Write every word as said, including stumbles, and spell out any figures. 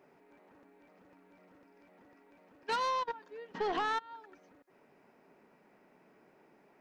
No, my beautiful house!